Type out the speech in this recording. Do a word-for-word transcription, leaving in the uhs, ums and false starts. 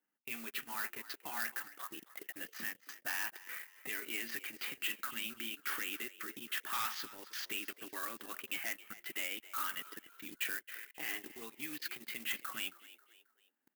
in which markets are complete in the sense that there is a contingent claim being traded for each possible state of the world looking ahead from today on into the future, and we'll use contingent claim